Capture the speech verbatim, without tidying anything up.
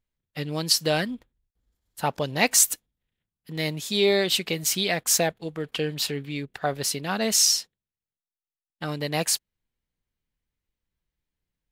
And once done, tap on next. And then here, as you can see, accept Uber terms review privacy notice. Now in the next